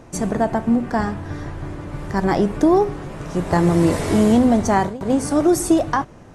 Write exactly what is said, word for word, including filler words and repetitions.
bisa bertatap muka. Karena itu kita ingin mencari solusi apa